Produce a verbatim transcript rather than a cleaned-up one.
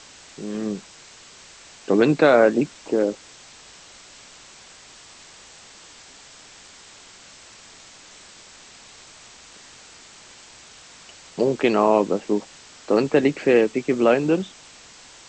مم. طب انت ليك. ممكن اه بشوف. طب انت ليك في بيكي بلايندرز؟